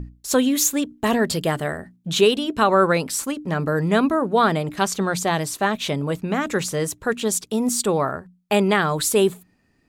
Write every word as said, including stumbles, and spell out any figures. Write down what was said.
so you sleep better together. J D Power ranks Sleep Number number one in customer satisfaction with mattresses purchased in-store. And now save